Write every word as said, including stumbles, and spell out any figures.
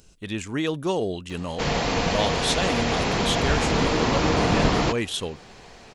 It is real gold, you know, but all the same, I can scarcely remember the way so